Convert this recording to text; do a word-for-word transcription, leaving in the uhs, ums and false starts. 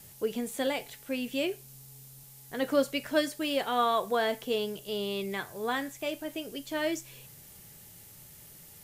we can select preview. And of course, because we are working in landscape, I think we chose,